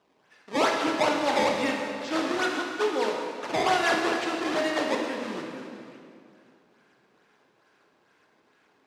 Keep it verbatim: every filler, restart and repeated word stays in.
Rakip Ali Muhacir sözüne tuttu mu? Kovalarını çözümlerine getirdi.